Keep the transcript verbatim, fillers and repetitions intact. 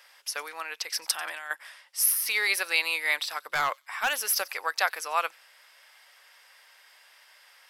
So we wanted to take some time in our series of the Enneagram to talk about how does this stuff get worked out, because a lot of